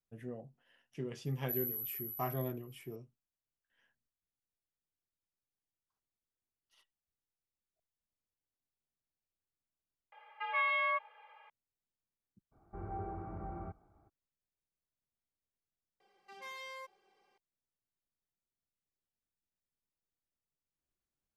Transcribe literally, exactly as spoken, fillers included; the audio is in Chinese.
的这种这个心态就扭曲，发生了扭曲了。